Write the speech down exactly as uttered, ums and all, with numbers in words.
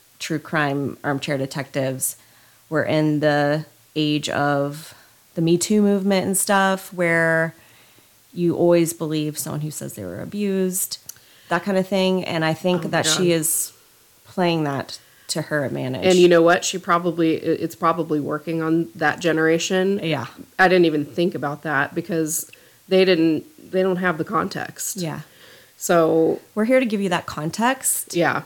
true crime armchair detectives were in the age of the Me Too movement and stuff, where you always believe someone who says they were abused, that kind of thing. And I think oh that God. she is playing that to her advantage. And you know what? She probably, it's probably working on that generation. Yeah. I didn't even think about that because they didn't, they don't have the context. Yeah. So we're here to give you that context. Yeah.